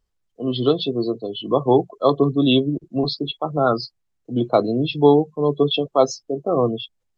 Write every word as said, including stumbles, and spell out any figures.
um dos grandes representantes do barroco, é autor do livro Música de Parnaso, publicado em Lisboa, quando o autor tinha quase setenta anos,